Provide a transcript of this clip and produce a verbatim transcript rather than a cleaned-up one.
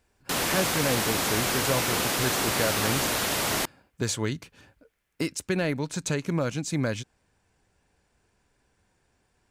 has been able to, for example, for political gatherings this week, it's been able to take emergency measures.